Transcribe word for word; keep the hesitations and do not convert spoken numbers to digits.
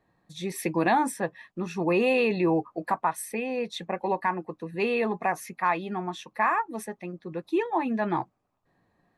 de segurança no joelho, o capacete para colocar no cotovelo, para se cair não machucar? Você tem tudo aquilo ou ainda não?